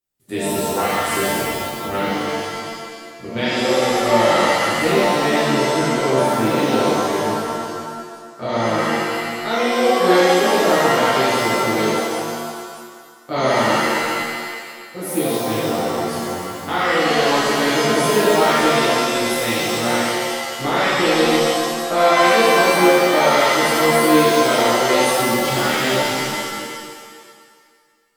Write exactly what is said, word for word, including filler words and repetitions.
This is right, sister. Right? Remember, uh, they man was pretty close to the end of it. Uh, I mean, no way, no problem about this real quick. Uh, let's see what you think about this one. I don't really know what to make of it. Consider my opinion on these things, right? My opinion, uh, this mostly, uh, this mostly, uh, relates to China.